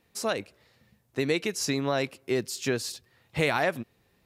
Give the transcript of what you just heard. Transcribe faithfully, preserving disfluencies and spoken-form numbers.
It's like they make it seem like it's just, hey, I have